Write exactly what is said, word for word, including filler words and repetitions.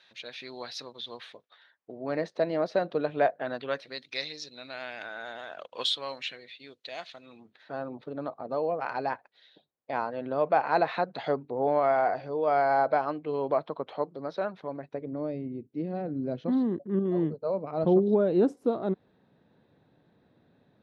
مش عارف إيه وهاسيبها بظروفها، وناس تانية مثلًا تقول لك لأ أنا دلوقتي بقيت جاهز إن أنا أسرة ومش عارف إيه وبتاع، فأنا فأنا المفروض إن أنا أدوّر على يعني اللي هو بقى على حد حُب، هو هو بقى عنده بقى طاقة حُب مثلًا، فهو محتاج إن هو يدّيها لشخص إمم، أو إمم. بيدوّر على شخص هو يا اسطى أنا